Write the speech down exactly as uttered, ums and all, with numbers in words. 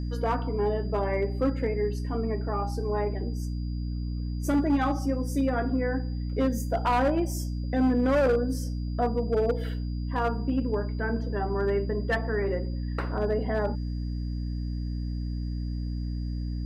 It was documented by fur traders coming across in wagons. Something else you'll see on here is the eyes and the nose of the wolf have beadwork done to them, or they've been decorated. Uh, they have